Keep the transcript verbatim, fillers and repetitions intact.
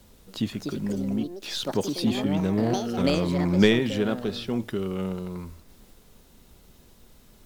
économique, sportif évidemment, Mais j'ai euh, l'impression mais j'ai que l'impression que